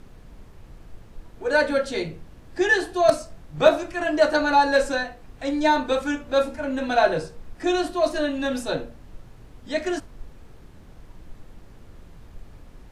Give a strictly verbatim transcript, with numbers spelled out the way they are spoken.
ወዳጆቼ ክርስቶስ በፍቅር እንደተመላለሰ እኛም በፍቅር እንመላለስ ክርስቶስን እንምሰል የክርስቶስ